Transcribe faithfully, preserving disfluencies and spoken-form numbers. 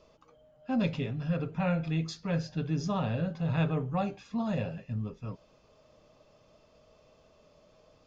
Anakin had apparently expressed a desire to have a Wright Flyer in the film.